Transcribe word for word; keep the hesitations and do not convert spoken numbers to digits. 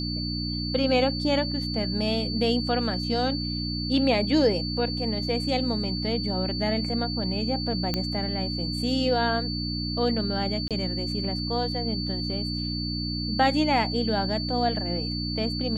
Primero quiero que usted me dé información y me ayude, porque no sé si al momento de yo abordar el tema con ella, pues vaya a estar a la defensiva o no me vaya a querer decir las cosas, entonces vaya y, la- y lo haga todo al revés. Entonces, primero